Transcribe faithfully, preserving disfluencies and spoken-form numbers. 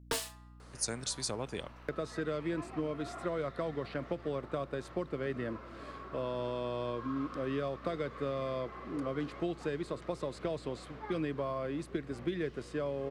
centrs visā Latvijā. Tas ir viens no visstraujāk augošiem popularitātei sporta veidiem. Uh, jau tagad uh, viņš pulcē visos pasaules kausos pilnībā izpirktas biļetes jau